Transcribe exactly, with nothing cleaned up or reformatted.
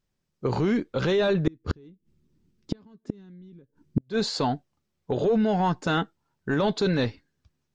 Rue Réal des Prés, quarante et un mille deux cents Romorantin-Lanthenay